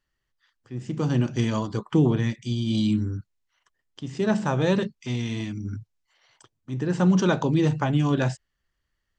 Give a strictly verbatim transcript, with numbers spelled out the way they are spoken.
principios de, no- eh, de octubre, y quisiera saber, eh, me interesa mucho la comida española,